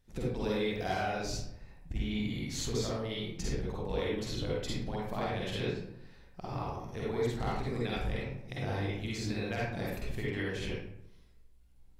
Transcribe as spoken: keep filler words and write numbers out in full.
the blade as the Swiss Army typical blade, which is about two point five inches. Um, it weighs practically nothing, and I use it in a neck knife configuration.